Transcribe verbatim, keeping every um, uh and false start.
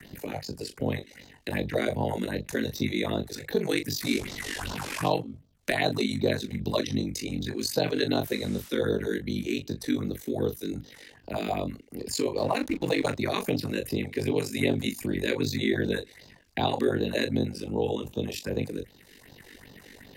Fox at this point, and I'd drive home and I'd turn the T V on because I couldn't wait to see how badly you guys would be bludgeoning teams. It was seven to nothing in the third, or it'd be eight to two in the fourth, and um, so a lot of people think about the offense on that team because it was the M V three. That was the year that Albert and Edmonds and Roland finished, I think, in the